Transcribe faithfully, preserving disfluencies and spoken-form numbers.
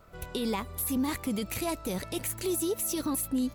Et là, c'est marque de créateurs exclusifs sur Ansni.